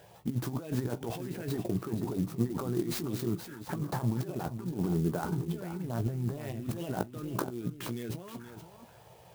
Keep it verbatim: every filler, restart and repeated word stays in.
이 두 가지가 또 허위사실 공표 부분, 이거는 일심, 이심 다 문제가 났던 부분입니다. 문제가 이미 났는데 문제가 났던 그 중에서